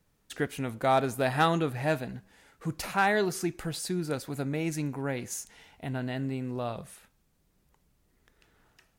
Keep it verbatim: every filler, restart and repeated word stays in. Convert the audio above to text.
description of God as the hound of heaven, who tirelessly pursues us with amazing grace and unending love.